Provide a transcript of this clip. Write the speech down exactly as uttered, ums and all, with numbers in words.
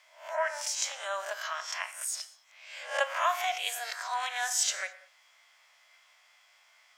Important to know the context. The Prophet isn't calling us to re-